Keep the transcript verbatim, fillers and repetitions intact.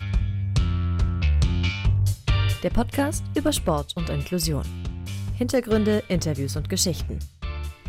Der Podcast über Sport und Inklusion. Hintergründe, Interviews und Geschichten.